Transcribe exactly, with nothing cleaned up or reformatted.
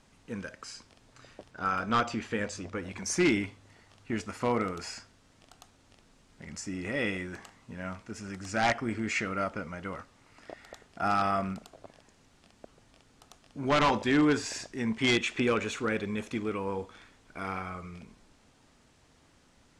index. Uh, not too fancy, but you can see, here's the photos. I can see, hey, you know, this is exactly who showed up at my door. Um, what I'll do is, in P H P, I'll just write a nifty little um,